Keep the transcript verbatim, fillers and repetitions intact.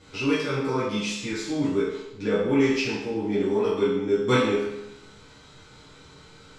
онкологические службы для более чем полумиллиона больных